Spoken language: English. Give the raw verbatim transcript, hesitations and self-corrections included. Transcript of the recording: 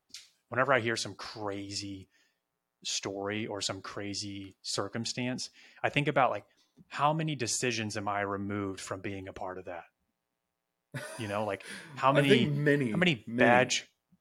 whenever I hear some crazy story or some crazy circumstance, I think about like, how many decisions am I removed from being a part of that? You know, like how many, many, how many, many. bad,